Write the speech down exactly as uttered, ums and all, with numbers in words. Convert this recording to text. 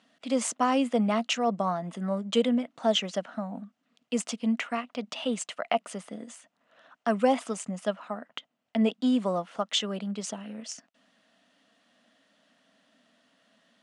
To despise the natural bonds and the legitimate pleasures of home is to contract a taste for excesses, a restlessness of heart, and the evil of fluctuating desires.